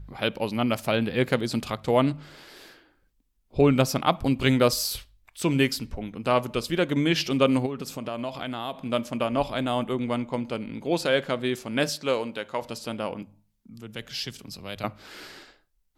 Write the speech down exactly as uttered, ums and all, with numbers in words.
halb auseinanderfallende L K Ws und Traktoren, holen das dann ab und bringen das zum nächsten Punkt. Und da wird das wieder gemischt und dann holt es von da noch einer ab und dann von da noch einer und irgendwann kommt dann ein großer L K W von Nestle und der kauft das dann da und wird weggeschifft und so weiter.